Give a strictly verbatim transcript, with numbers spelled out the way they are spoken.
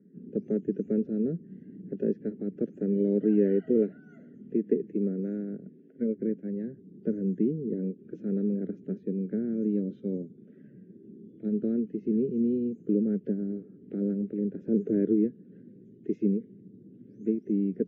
tepat di depan sana ada eskavator dan lori, ya itulah titik di mana rel keretanya terhenti yang ke sana mengarah stasiun Kaliyoso. Pantauan di sini ini belum ada palang pelintasan baru ya di sini. Tapi di